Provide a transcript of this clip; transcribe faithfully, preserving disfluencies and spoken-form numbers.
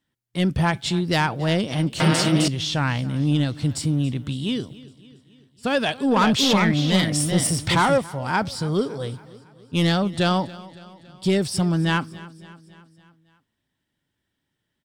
impact you that way and continue to shine and, you know, continue to be you. So I thought, ooh, I'm sharing this. This is powerful. Absolutely. You know, don't give someone that